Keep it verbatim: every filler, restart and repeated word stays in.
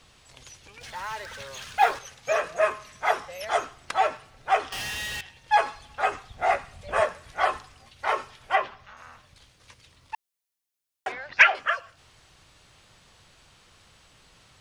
Got it, girl. There.